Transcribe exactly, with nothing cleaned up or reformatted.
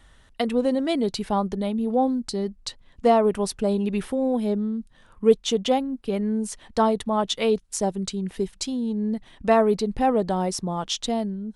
and within a minute he found the name he wanted. There it was plainly before him. Richard Jenkins, died March eighth, seventeen fifteen, buried in Paradise March tenth.